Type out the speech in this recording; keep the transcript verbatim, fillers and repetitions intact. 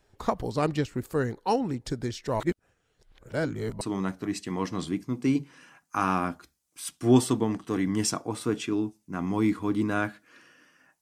couples. I'm just referring only to this straw. Spôsobom, na ktorý ste možno zvyknutí a spôsobom, ktorý mne sa osvedčil na mojich hodinách